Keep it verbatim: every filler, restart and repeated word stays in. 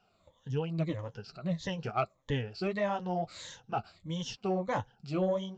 上院だけじゃなかったですかね、選挙あって、それであの、まあ、民主党が上院